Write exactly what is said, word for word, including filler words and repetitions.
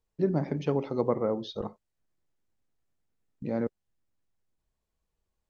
ليه ما أحبش آكل حاجة بره أوي الصراحة يعني.